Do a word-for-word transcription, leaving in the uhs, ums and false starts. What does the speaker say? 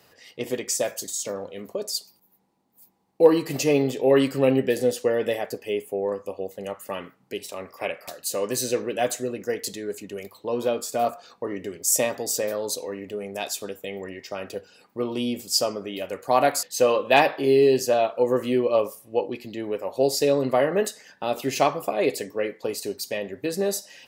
if it accepts external inputs. Or you can change, or you can run your business where they have to pay for the whole thing up front based on credit cards. So this is a that's really great to do if you're doing closeout stuff, or you're doing sample sales, or you're doing that sort of thing where you're trying to relieve some of the other products. So that is an overview of what we can do with a wholesale environment uh, through Shopify. It's a great place to expand your business.